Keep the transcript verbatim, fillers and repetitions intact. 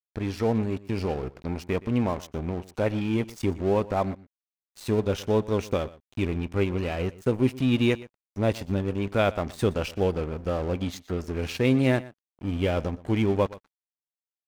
напряженный и тяжелый, потому что я понимал, что, ну, скорее всего, там все дошло до того, что Кира не проявляется в эфире, значит, наверняка там все дошло до, до логического завершения, и я там курил в